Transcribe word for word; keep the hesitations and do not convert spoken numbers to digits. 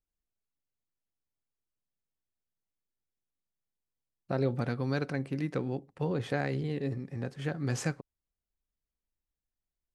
Algo para comer tranquilito. Vos, vos ya ahí en, en la tuya me hace